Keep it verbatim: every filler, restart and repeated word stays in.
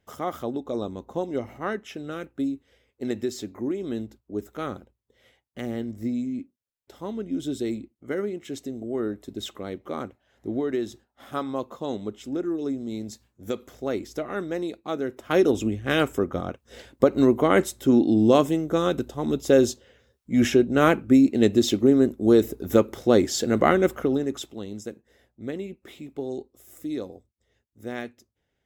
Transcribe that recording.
Your heart should not be in a disagreement with God. And the Talmud uses a very interesting word to describe God. The word is hamakom, which literally means the place. There are many other titles we have for God, but in regards to loving God, the Talmud says you should not be in a disagreement with the place. And Abaran of Karlin explains that many people feel that